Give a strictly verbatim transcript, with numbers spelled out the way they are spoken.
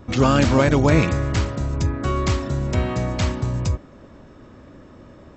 Drive right away.